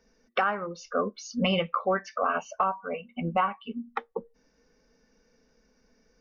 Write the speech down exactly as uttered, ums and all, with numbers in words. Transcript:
Gyroscopes made of quartz glass operate in vacuum.